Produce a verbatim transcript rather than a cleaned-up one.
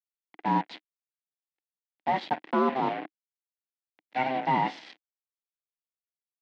But there's a problem doing this.